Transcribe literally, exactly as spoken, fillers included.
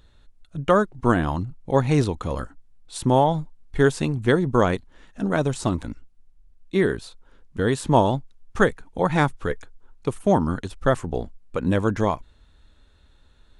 A dark brown or hazel color, small, piercing, very bright, and rather sunken. Ears, very small, prick or half prick. The former is preferable, but never drop.